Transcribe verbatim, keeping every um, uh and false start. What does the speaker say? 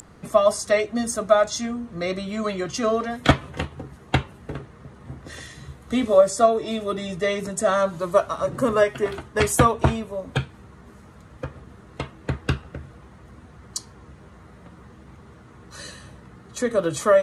false statements about you, maybe you and your children. People are so evil these days and times, the uh, collective. They're so evil. Trick of the trade.